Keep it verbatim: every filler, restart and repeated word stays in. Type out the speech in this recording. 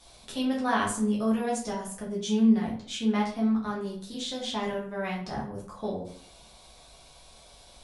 Came at last in the odorous dusk of the June night. She met him on the acacia-shadowed veranda with cold,